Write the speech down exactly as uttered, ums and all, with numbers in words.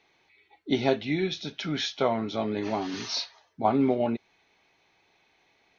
He had used the two stones only once, one morning.